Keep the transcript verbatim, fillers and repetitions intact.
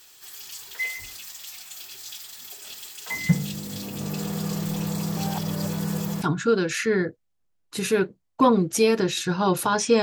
享受的是，就是逛街的时候发现。